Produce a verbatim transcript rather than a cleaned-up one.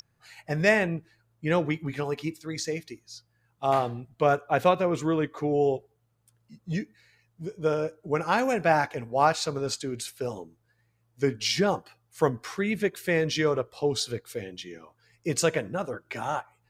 And then, you know, we, we can only keep three safeties. Um, but I thought that was really cool. You, the, the when I went back and watched some of this dude's film, the jump from pre-Vic Fangio to post-Vic Fangio, it's like another guy.